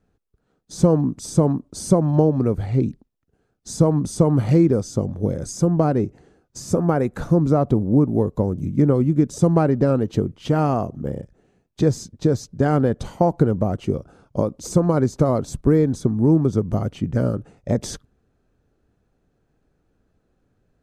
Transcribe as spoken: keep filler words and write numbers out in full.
some some some moment of hate, some some hater somewhere. Somebody somebody comes out to woodwork on you. You know, you get somebody down at your job, man, just just down there talking about you, or somebody starts spreading some rumors about you down at school.